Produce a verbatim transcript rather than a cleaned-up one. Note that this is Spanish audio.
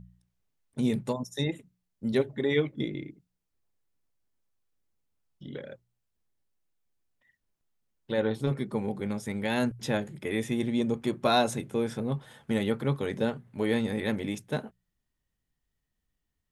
Y entonces yo creo que, cla- claro, es lo que como que nos engancha, que querer seguir viendo qué pasa y todo eso, ¿no? Mira, yo creo que ahorita voy a añadir a mi lista.